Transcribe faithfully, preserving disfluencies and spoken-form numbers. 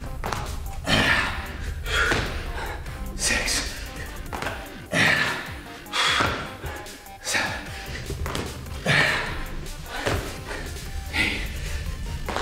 Six. Seven.